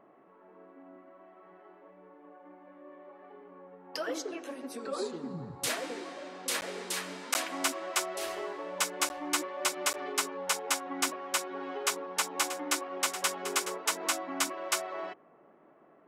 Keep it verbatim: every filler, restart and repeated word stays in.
Точно продюсер.